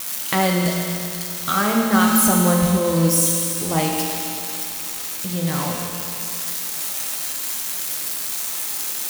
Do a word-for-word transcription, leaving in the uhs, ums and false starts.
And I'm not someone who's like, you know,